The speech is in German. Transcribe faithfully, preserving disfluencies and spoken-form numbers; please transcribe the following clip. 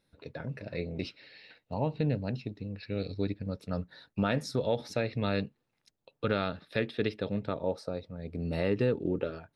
Gedanke eigentlich. Warum finden wir manche Dinge schwierig, obwohl die keinen Nutzen haben? Meinst du auch, sag ich mal, oder fällt für dich darunter auch, sag ich mal, Gemälde oder